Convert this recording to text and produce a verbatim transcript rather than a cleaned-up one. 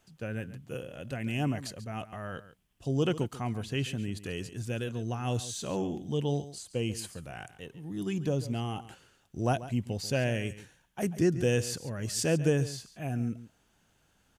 the, the dynamics about our political conversation these days is that it allows so little space for that. It really does not let people say, I did this or I said this, and